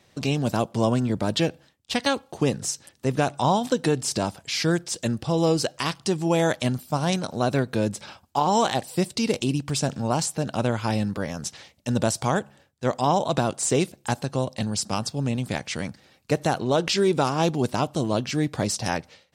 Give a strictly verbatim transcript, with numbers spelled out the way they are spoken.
Game without blowing your budget? Check out Quince. They've got all the good stuff, shirts and polos, activewear, and fine leather goods, all at fifty to eighty percent less than other high-end brands. And the best part? They're all about safe, ethical, and responsible manufacturing. Get that luxury vibe without the luxury price tag.